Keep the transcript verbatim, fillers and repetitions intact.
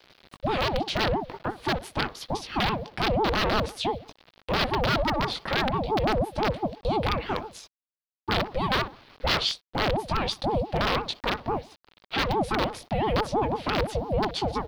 Happy travel, footsteps was heard coming down the street. Everyone was crowded instead with eager hearts. Right below, rushed downstairs to meet the large couples, having some experience in fancy witches of